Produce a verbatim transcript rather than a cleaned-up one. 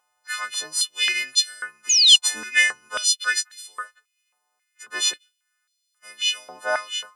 Constance waiting turn these two men thus placed before it, the bishop and Jean Valjean.